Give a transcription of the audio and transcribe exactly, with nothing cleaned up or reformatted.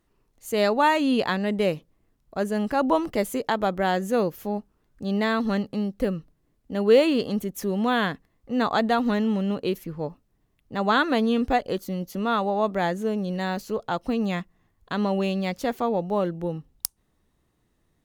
Sɛ wɔayi ano dɛ, ɔdze nkabom kɛse aba Brazilfo nyinaa hɔn ntam, na woeyi ntsetsewmu a na ɔda hɔn mu no efi hɔ. Na wɔama nyimpa etuntum a wɔwɔ Brazil nyinaa nso akwannya ama woenya kyɛfa wɔ bɔɔl bɔ mu.